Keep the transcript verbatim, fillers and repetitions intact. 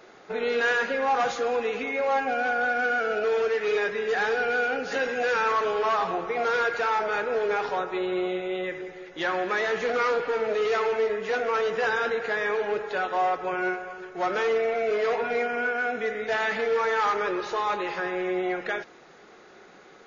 بالله ورسوله والنور الذي أنزلنا والله بما تعملون خبير. يوم يجمعكم ليوم الجمع ذلك يوم التغابن ومن يؤمن بالله ويعمل صالحا يكفر